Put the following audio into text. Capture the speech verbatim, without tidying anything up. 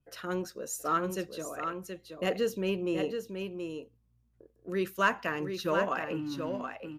tongues with songs, songs of joy. Songs of joy. That just made me. That just made me reflect on reflect joy. On joy.